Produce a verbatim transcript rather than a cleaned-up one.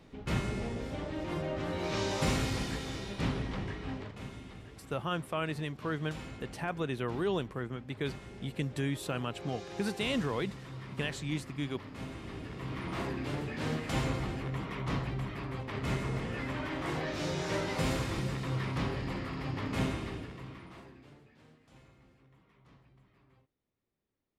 The home phone is an improvement. The tablet is a real improvement because you can do so much more. Because it's Android, you can actually use the Google.